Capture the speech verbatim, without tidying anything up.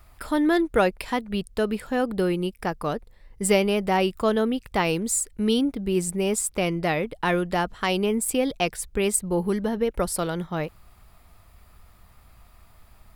কেইখনমান প্ৰখ্যাত বিত্ত বিষয়ক দৈনিক কাকত যেনে the economic times, mint business standard আৰু দ্য ফাইনেন্সিয়েল এক্সপ্ৰেছ বহুলভাৱে প্ৰচলন হয়।